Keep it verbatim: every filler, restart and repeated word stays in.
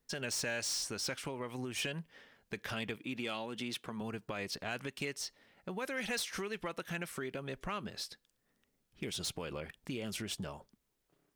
and assess the sexual revolution, the kind of ideologies promoted by its advocates, and whether it has truly brought the kind of freedom it promised. Here's a spoiler. The answer is no.